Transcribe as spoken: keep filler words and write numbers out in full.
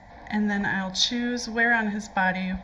and then I'll choose where on his body